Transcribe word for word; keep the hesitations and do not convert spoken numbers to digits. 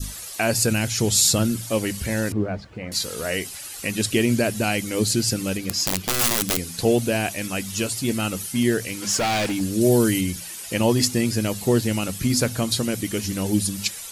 as an actual son of a parent who has cancer, right? And just getting that diagnosis and letting it sink in and being told that, and like just the amount of fear, anxiety, worry, and all these things. And of course, the amount of peace that comes from it because you know who's in